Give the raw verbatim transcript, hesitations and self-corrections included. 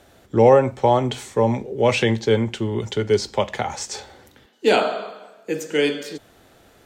Lauren Pond from Washington to, to this podcast. Yeah, it's great.